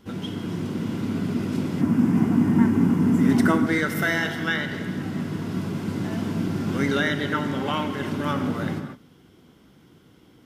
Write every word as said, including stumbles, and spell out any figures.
It's going to be a fast landing. We landed on the longest runway.